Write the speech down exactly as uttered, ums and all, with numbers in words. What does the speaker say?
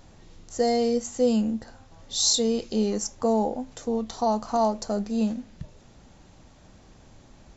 They think she is going to talk out again.